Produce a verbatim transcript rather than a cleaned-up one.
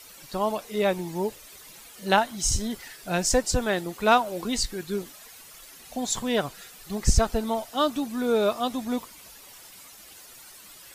septembre et à nouveau là ici euh, cette semaine. Donc là on risque de construire donc certainement un double un double